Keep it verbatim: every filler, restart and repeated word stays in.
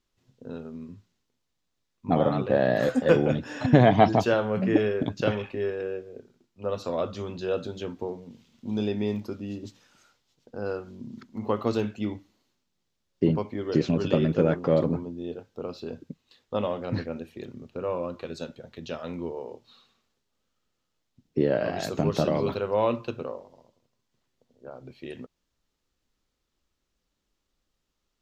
ehm, No, veramente male. è, è unico. Diciamo che, diciamo che, non lo so, aggiunge, aggiunge un po' un, un elemento di ehm, un qualcosa in più, un Sì, po' più sì, re- sono totalmente relatable, non so d'accordo. come dire, però sì. No, no, grande, grande film, però anche ad esempio anche Django Sì, l'ho è visto tanta forse due o roba. tre volte, però grande film.